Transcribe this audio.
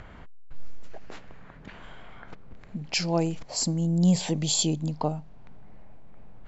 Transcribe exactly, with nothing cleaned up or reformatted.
джой смени собеседника